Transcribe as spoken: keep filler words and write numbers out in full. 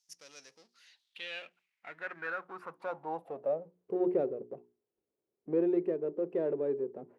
पहले देखो कि अगर मेरा कोई सच्चा दोस्त होता तो वो क्या करता, मेरे लिए क्या करता, क्या एडवाइस देता।